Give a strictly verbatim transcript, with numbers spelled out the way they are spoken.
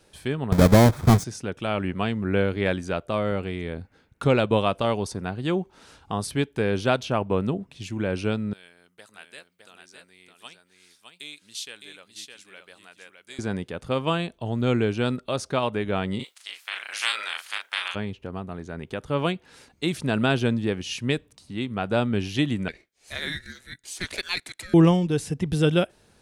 du film. On a d'abord Francis Leclerc lui-même, le réalisateur et euh, collaborateur au scénario. Ensuite, euh, Jade Charbonneau, qui joue la jeune euh, Bernadette dans les années vingt, et Michel Deslauriers qui joue la Bernadette des années quatre-vingts. On a le jeune Oscar Desgagnés, qui fait le jeune Fred Pellerin, justement, dans les années quatre-vingts. Et finalement, Geneviève Schmidt, qui est Madame Gélina. Au long de cet épisode-là,